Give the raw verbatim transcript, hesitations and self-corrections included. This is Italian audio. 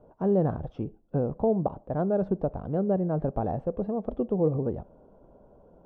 allenarci, eh, combattere, andare sul tatami, andare in altre palestre, possiamo fare tutto quello che vogliamo.